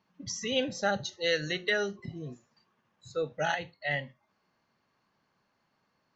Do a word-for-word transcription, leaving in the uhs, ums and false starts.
It seemed such a little thing, so bright and